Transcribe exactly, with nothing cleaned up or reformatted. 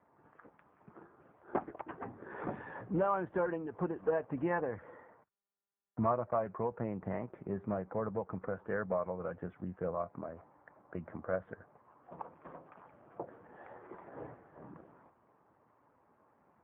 Now I'm starting to put it back together. Modified propane tank is my portable compressed air bottle that I just refill off my big compressor.